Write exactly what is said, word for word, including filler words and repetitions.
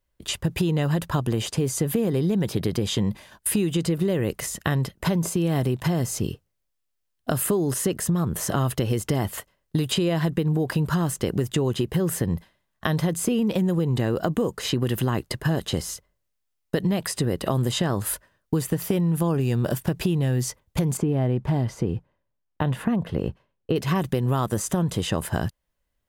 Peppino had published his severely limited edition, Fugitive Lyrics and Pensieri Persi. A full six months after his death, Lucia had been walking past it with Georgie Pilson and had seen in the window a book she would have liked to purchase. But next to it on the shelf was the thin volume of Peppino's Pensieri Persi, and frankly, it had been rather stuntish of her.